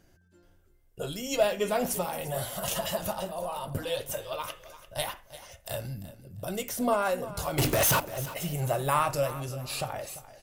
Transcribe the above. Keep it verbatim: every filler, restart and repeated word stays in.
Lieber Gesangsverein, Blödsinn, oder? Naja, ähm, beim nächsten Mal träume ich besser, als ich einen Salat oder irgendwie so einen Scheiß.